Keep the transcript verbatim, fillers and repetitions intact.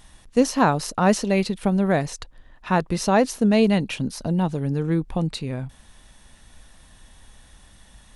This house, isolated from the rest, had besides the main entrance another in the Rue Pontier.